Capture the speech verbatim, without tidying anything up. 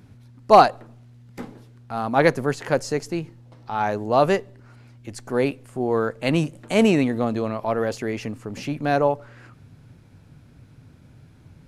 But um, I got the VersaCut sixty. I love it. It's great for any anything you're going to do on an auto restoration, from sheet metal